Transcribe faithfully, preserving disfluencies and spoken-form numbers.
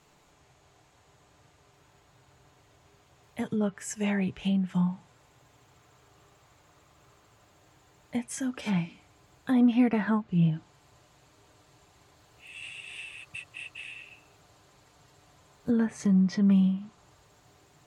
It looks very painful. It's okay. I'm here to help you. Shh, shh, shh. Listen to me.